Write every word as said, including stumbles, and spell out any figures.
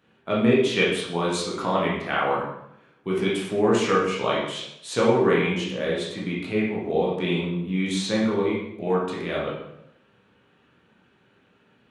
Amidships was the conning tower, with its four searchlights, so arranged as to be capable of being used singly or together.